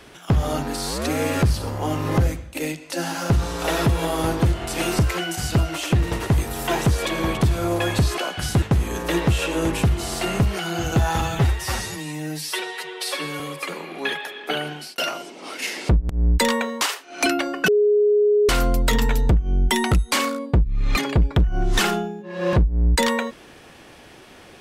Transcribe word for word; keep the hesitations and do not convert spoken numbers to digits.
Honesty is a one-way gate to hell. I wanna taste consumption, breathe faster to waste oxygen. Hear the children sing aloud. It's music till the wick burns out.